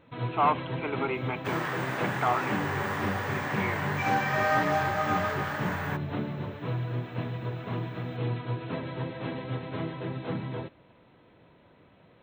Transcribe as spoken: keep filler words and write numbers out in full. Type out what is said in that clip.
Soft silvery metal that tarnishes in the air.